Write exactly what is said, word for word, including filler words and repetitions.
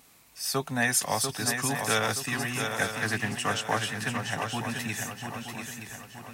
Sugnais also disproved the theory that President George Washington had wooden teeth.